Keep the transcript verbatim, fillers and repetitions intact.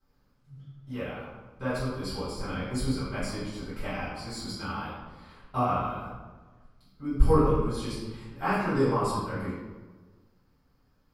Yeah, that's what this was tonight. This was a message to the Cavs. This was not. Uh, Portland was just after they lost with their